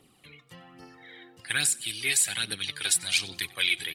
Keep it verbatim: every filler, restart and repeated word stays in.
Краски леса радовали красно-желтой палитрой